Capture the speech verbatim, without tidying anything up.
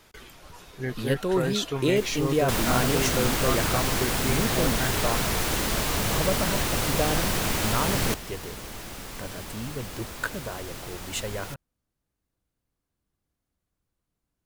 यतोहि air India विमानेषु त्रयः नूतनं भवतः प्रतिदानं नानुपद्यते, तदतीव दुःखदायको विषयः।